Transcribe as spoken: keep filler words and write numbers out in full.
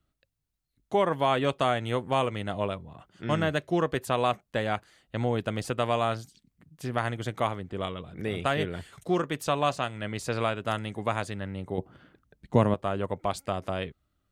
korvaa jotain jo valmiina olevaa. Mm. On näitä kurpitsalatteja ja muita, missä tavallaan siis vähän niin kuin sen kahvin tilalle laitetaan. Niin, tai kyllä. Kurpitsa lasagne, missä se laitetaan niin kuin vähän sinne, niin kuin korvataan joko pastaa tai